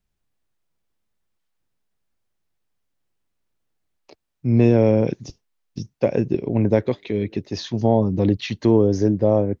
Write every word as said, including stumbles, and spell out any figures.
Mais euh, di- di- t'as- on est d'accord que, que tu es souvent dans les tutos euh, Zelda,